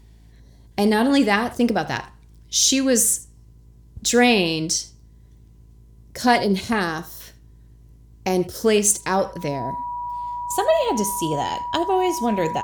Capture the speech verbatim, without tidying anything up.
And not only that, think about that. She was drained, cut in half, and placed out there. Somebody had to see that. I've always wondered that.